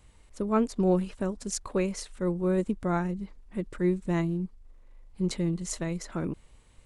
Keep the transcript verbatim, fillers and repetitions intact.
So once more he felt his quest for a worthy bride had proved vain, and turned his face home.